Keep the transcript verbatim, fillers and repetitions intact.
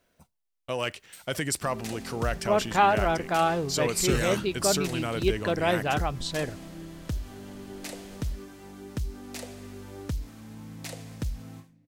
But like, I think it's probably correct how she's reacting. So it's certainly, it's certainly not a dig on the actor.